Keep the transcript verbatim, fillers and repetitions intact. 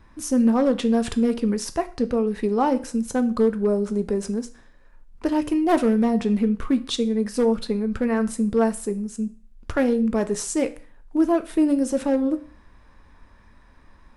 It's knowledge enough to make him respectable if he likes in some good worldly business, but I can never imagine him preaching and exhorting and pronouncing blessings and praying by the sick without feeling as if I were